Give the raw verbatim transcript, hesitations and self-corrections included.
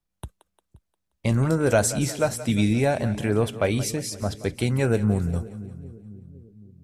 en una de las islas dividida entre dos países más pequeña del mundo.